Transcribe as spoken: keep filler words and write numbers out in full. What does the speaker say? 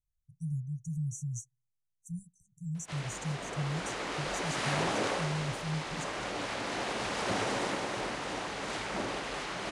A number of devices. Three companies by the States Times, Texas Times, and the